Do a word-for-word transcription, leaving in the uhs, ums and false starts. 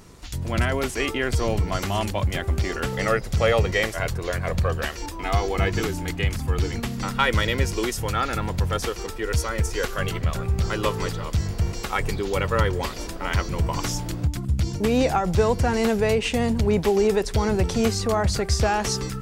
When I was eight years old, my mom bought me a computer. In order to play all the games, I had to learn how to program. Now what I do is make games for a living. Uh, hi, my name is Luis Fonan, and I'm a professor of computer science here at Carnegie Mellon. I love my job. I can do whatever I want, and I have no boss. We are built on innovation. We believe it's one of the keys to our success.